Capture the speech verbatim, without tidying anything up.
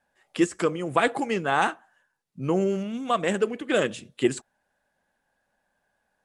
que esse caminho vai culminar numa merda muito grande. Que eles